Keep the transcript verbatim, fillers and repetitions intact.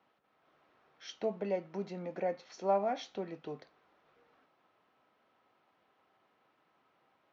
что блядь будем играть в слова что ли тут